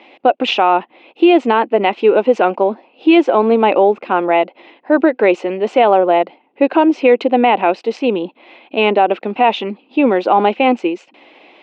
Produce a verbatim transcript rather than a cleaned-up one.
But pshaw, he is not the nephew of his uncle. He is only my old comrade, Herbert Grayson, the sailor lad, who comes here to the madhouse to see me, and, out of compassion, humors all my fancies.